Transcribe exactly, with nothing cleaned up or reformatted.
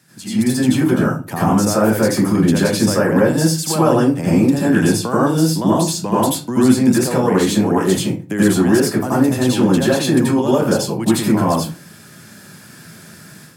It's used in Juvederm. Common side effects include injection site redness, swelling, pain, tenderness, firmness, lumps, bumps, bruising, discoloration, or itching. There's a risk of unintentional injection into a blood vessel, which can cause